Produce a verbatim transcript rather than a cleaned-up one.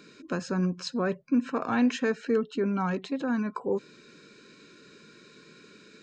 bei seinem zweiten Verein Sheffield United eine große